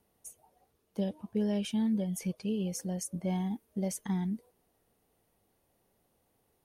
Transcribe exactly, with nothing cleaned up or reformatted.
The population density is less and.